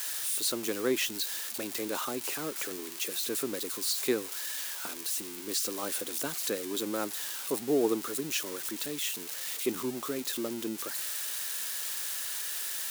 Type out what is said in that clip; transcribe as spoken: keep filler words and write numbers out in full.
for some generations, maintained a high character in Winchester for medical skill, and the Mister Lyford of that day was a man of more than provincial reputation, in whom great London practice